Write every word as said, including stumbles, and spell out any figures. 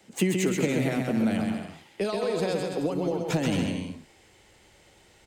Future can't happen now. It always has one more pain.